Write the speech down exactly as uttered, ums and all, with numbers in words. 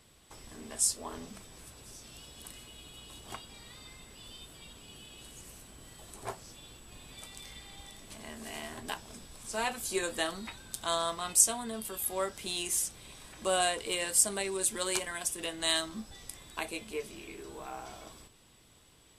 and this one. And then that one. So I have a few of them. Um, I'm selling them for four a piece, but if somebody was really interested in them, I could give you uh,